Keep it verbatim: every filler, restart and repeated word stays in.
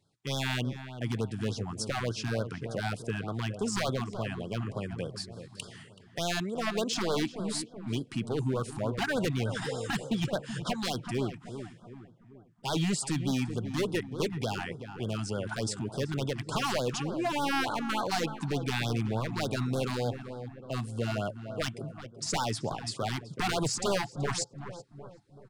And I get a Division One scholarship, I get drafted, and I'm like, this is all going to play. I'm like, I'm going to play in the bigs. And, you know, eventually, you meet people who are far better than you. yeah, I'm like, dude, I used to be the big big guy, you know, as a high school kid, and I get to college, and yeah, I'm not like the big guy anymore. I'm like a middle of the, like, size-wise, right? But I was still more